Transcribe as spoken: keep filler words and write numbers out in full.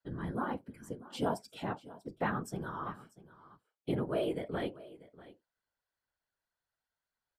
in my life because it just kept bouncing off in a way that like